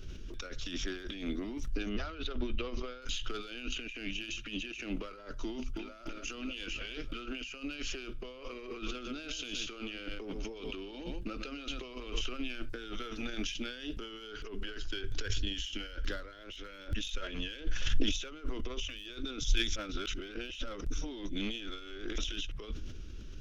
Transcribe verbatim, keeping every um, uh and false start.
takich ringów, miały zabudowę składającą się gdzieś pięćdziesiąt baraków dla żołnierzy, rozmieszczonych po zewnętrznej stronie obwodu, natomiast po stronie wewnętrznej były obiekty techniczne, garaże i stajnie i chcemy po prostu jeden z tych tranzytów dwóch mil pod